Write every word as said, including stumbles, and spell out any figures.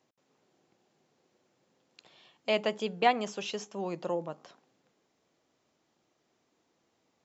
это тебя не существует робот